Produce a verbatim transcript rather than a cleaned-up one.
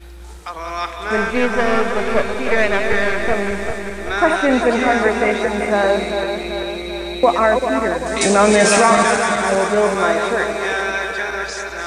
When Jesus was hearing after some questions and conversations says, "Well, are Peter, and on this rock I will build my church."